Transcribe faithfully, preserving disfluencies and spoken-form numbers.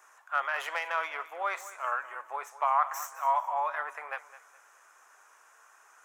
Um, as you may know, your voice or your voice box, all, all everything that